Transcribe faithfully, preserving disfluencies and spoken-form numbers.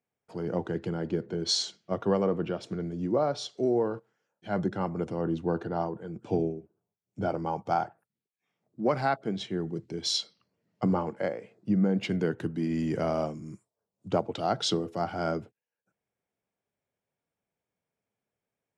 Okay, can I get this a correlative adjustment in the U S or have the competent authorities work it out and pull that amount back? What happens here with this amount A? You mentioned there could be um, double tax. So if I have